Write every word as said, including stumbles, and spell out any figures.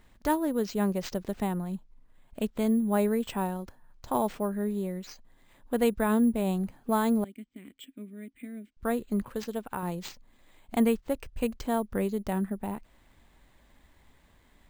Dolly was youngest of the family, a thin, wiry child, tall for her years, with a brown bang lying like a thatch over a pair of bright, inquisitive eyes, and a thick pigtail braided down her back.